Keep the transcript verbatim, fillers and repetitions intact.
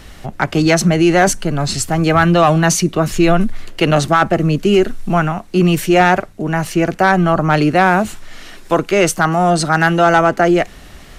aquellas medidas que nos están llevando a una situación que nos va a permitir, bueno, iniciar una cierta normalidad, porque estamos ganando a la batalla